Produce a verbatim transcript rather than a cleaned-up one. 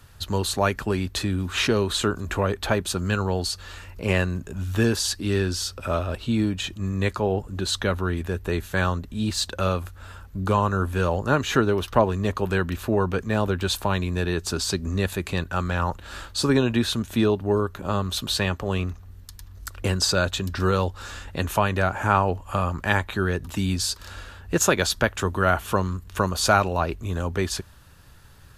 is most likely to show certain t- types of minerals, and this is a huge nickel discovery that they found east of Gonnerville. And I'm sure there was probably nickel there before, but now they're just finding that it's a significant amount. So they're going to do some field work, um, some sampling and such, and drill and find out how um, accurate these. It's like a spectrograph from from a satellite, you know, basically.